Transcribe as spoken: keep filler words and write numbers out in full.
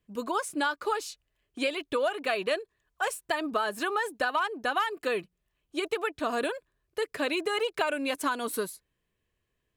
بہٕ گوس ناخۄش ییٚلہ ٹور گایڈن أسۍ تمہ بازرٕ منٛزٕ دوان دوان کٔڈۍ ییٚتہ بہٕ ٹھٔہرن تہٕ خریدٲری کرن یژھان اوسس۔